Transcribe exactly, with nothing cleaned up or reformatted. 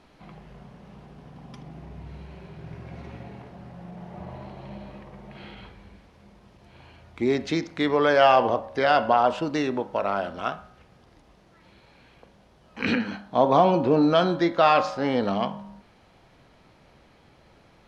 केचित् केवलया भक्त्या वासुदेव परायणा अभं धुन्नन्ति काष्ठेन